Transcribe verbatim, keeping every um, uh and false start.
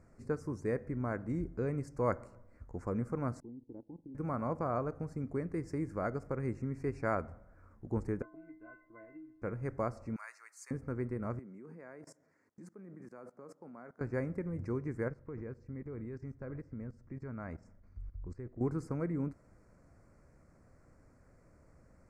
da SUSEP Marli Anne Stock. Conforme informações, será construída uma nova ala com cinquenta e seis vagas para o regime fechado. O Conselho da Comunidade vai administrar o repasse de mais de oitocentos e noventa e nove mil reais disponibilizados pelas comarcas, já intermediou diversos projetos de melhorias em estabelecimentos prisionais. Os recursos são oriundos